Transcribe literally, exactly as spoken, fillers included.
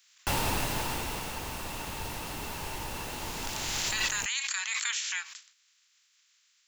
Это Рика Рикошет.